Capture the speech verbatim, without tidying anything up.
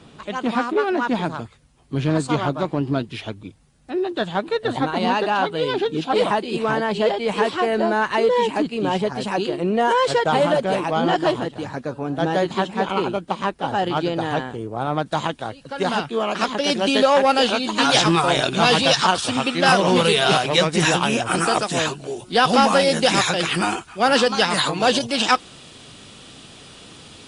انت حقي ولا انت حقك؟ مش انا ادي حقك وانت ما اديش حقي. انا اديت حقي اديت حقك. اسمع يا قاضي، ادي حقي وانا شدي حقي، ما عيدتش حقي ما شدتش حقي. انا ما شدت حقي وانا كيف ادي حقك وانت ما اديش حقي؟ انا ادي حقك خرجنا وانا ما ادي حقك. ادي حقي وانا حقي ادي له وانا شي ادي حقه. ماشي اقسم بالله يا جدي حقي انا اعطي حقه. يا قاضي ادي حقي وانا شدي حقه ما شديش حق.